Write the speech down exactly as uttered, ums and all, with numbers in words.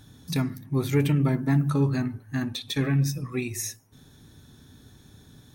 The system was written by Ben Cohen and Terence Rees.